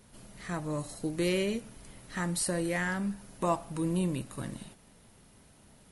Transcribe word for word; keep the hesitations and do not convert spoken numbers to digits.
هوا خوبه، همسایم باغبونی میکنه.